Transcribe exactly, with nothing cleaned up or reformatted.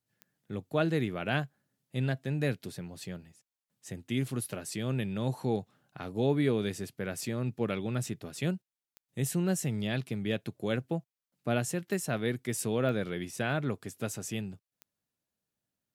lo cual derivará en atender tus emociones. Sentir frustración, enojo, agobio o desesperación por alguna situación es una señal que envía tu cuerpo para hacerte saber que es hora de revisar lo que estás haciendo.